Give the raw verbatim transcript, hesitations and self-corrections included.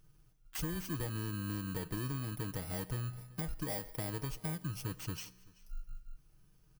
Zoos übernehmen neben der Bildung und Unterhaltung auch die Aufgabe des Artenschutzes.